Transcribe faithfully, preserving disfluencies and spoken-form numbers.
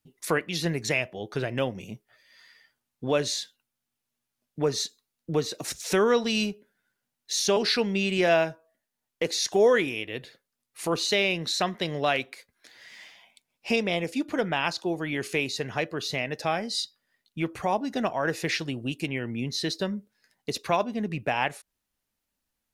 for just an example, because I know me, was was was thoroughly social media excoriated for saying something like, hey man, if you put a mask over your face and hyper sanitize, you're probably going to artificially weaken your immune system. It's probably going to be bad.